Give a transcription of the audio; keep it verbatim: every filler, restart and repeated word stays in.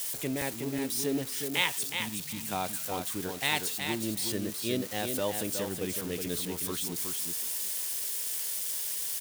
Fucking Matt Williamson at B D Peacock on Twitter, at Williamson N F L. Thanks everybody for making this more first.